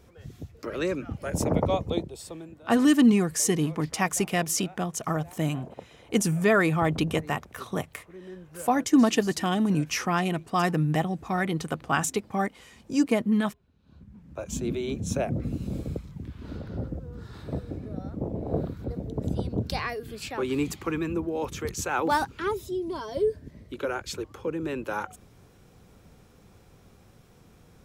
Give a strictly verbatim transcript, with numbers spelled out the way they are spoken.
Brilliant. Let's have a go. Look, there's some in there. I live in New York City, where taxicab seatbelts are a thing. It's very hard to get that click. Far too much of the time when you try and apply the metal part into the plastic part, you get nothing. Let's see V, set. Get out of the shower. Well, you need to put him in the water itself. Well, as you know, you've got to actually put him in that.